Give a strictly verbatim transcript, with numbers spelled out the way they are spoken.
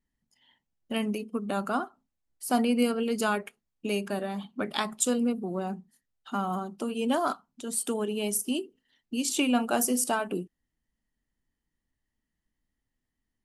रणदीप हुड्डा का। सनी देओल ने जाट प्ले करा है बट एक्चुअल में वो है। हाँ तो ये ना, जो स्टोरी है इसकी, ये श्रीलंका से स्टार्ट हुई।